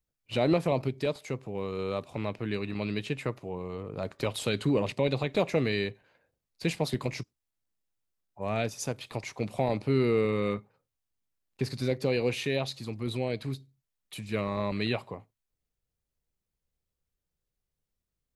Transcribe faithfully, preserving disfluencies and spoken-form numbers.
J'aimerais bien faire un peu de théâtre, tu vois, pour euh, apprendre un peu les rudiments du métier, tu vois, pour euh, acteur, tout ça et tout. Alors, j'ai pas envie d'être acteur, tu vois, mais tu sais, je pense que quand tu. Ouais, c'est ça. Puis quand tu comprends un peu euh, qu'est-ce que tes acteurs ils recherchent, ce qu'ils ont besoin et tout, tu deviens meilleur, quoi.